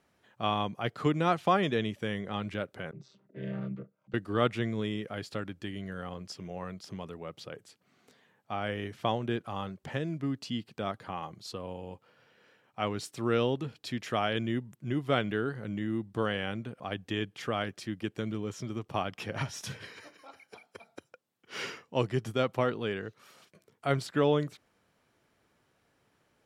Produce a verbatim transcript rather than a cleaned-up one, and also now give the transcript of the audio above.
Um, I could not find anything on JetPens, and begrudgingly, I started digging around some more on some other websites. I found it on pen boutique dot com. So I was thrilled to try a new new vendor, a new brand. I did try to get them to listen to the podcast. I'll get to that part later. I'm scrolling. Th-